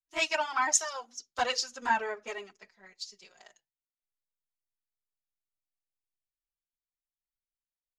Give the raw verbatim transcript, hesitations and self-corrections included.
take it on ourselves, but it's just a matter of getting up the courage to do it.